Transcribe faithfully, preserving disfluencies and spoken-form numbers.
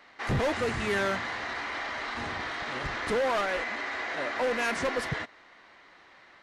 Koga here. And Dora. Uh, oh, now it's almost.